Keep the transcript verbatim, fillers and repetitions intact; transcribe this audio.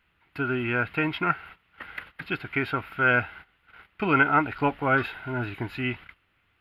to the uh, tensioner. It's just a case of uh, pulling it anti-clockwise, and as you can see,